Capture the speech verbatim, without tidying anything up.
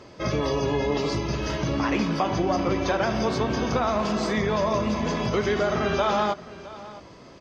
Marimba, cuatro y charango son tu canción, tu libertad.